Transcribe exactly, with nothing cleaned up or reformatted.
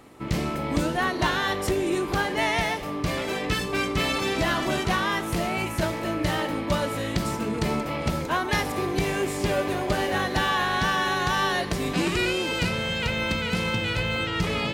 Would I lie to you, honey? Now would I say something that wasn't true? I'm asking you, sugar, would I lie to you?